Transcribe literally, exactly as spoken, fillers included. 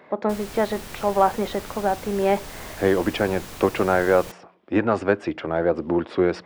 Potom zistia, že čo vlastne všetko za tým je. Hej, obyčajne to, čo najviac, jedna z vecí, čo najviac buľcuje